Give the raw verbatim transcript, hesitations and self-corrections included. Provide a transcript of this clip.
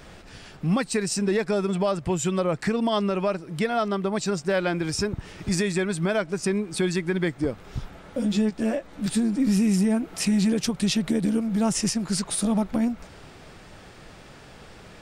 Maç içerisinde yakaladığımız bazı pozisyonlar var. Kırılma anları var. Genel anlamda maçı nasıl değerlendirirsin? İzleyicilerimiz merakla senin söyleyeceklerini bekliyor. Öncelikle bütün bizi izleyen seyircilere çok teşekkür ediyorum. Biraz sesim kısık, kusura bakmayın.